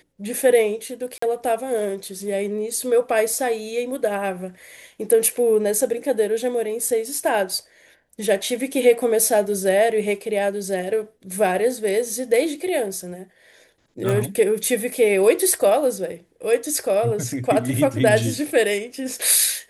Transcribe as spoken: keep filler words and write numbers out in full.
diferente do que ela tava antes. E aí nisso meu pai saía e mudava. Então, tipo, nessa brincadeira eu já morei em seis estados. Já tive que recomeçar do zero e recriar do zero várias vezes e desde criança, né? Eu, Aham. que- eu tive que oito escolas, velho. Oito escolas, quatro faculdades Entendi. diferentes.